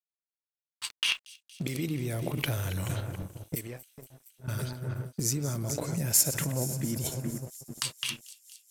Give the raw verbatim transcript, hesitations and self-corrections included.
bibiri byakutaano ebya ziba amakumi asatu mu bbiri.